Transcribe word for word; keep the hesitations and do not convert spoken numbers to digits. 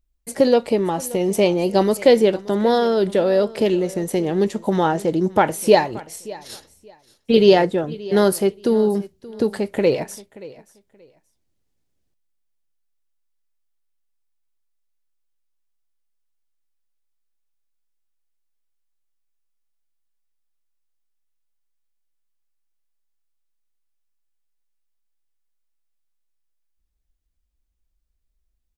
Es que es lo que Eso es más te lo que enseña. más te Digamos que de enseña. cierto Digamos que de modo cierto yo veo modo que yo les veo que enseña les mucho como enseña a ser mucho como a ser imparciales, imparciales, diría yo. diría No yo. sé No tú, sé tú tú, qué tú creas. qué creas.